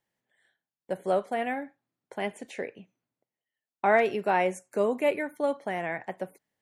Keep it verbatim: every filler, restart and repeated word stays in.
The Flow Planner plants a tree. All right, you guys, go get your Flow Planner at the